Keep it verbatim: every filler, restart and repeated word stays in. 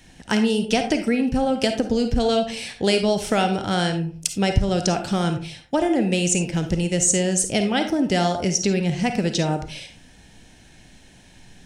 I mean, get the green pillow, get the blue pillow label from um, my pillow dot com. What an amazing company this is. And Mike Lindell is doing a heck of a job.